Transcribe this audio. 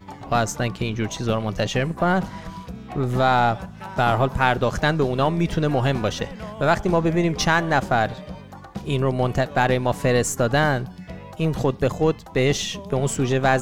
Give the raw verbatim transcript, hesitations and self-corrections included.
ها هستن که اینجور چیزها رو منتشر میکنن و به هر حال پرداختن به اونا میتونه مهم باشه. و وقتی ما ببینیم چند نفر این رو منت... برای ما فرستادن، این خود به خود بهش به اون سوژه وزن